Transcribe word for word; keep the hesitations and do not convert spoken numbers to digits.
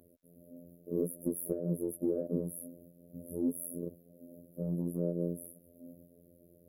Estes são os planos, isso, são os